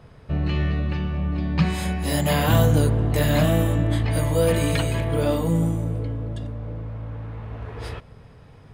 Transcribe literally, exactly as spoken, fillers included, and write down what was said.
And I looked down at what he wrote.